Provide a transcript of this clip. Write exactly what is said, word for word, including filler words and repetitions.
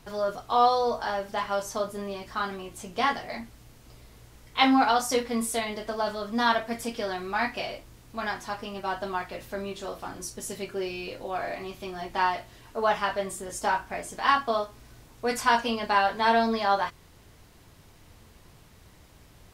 of all of the households in the economy together. And we're also concerned at the level of not a particular market. We're not talking about the market for mutual funds specifically or anything like that, or what happens to the stock price of Apple. We're talking about not only all the